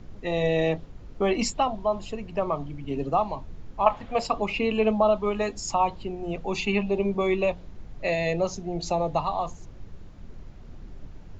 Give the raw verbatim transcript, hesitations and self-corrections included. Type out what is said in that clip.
e, böyle İstanbul'dan dışarı gidemem gibi gelirdi ama artık mesela o şehirlerin bana böyle sakinliği, o şehirlerin böyle e, nasıl diyeyim sana daha az